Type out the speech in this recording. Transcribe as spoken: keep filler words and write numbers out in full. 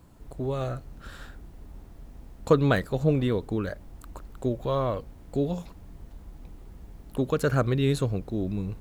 กูว่าคนใหม่ก็คงดีกว่ากูแหละกูก็กูก็กูก็จะทำให้ดีที่สุดของกูมึง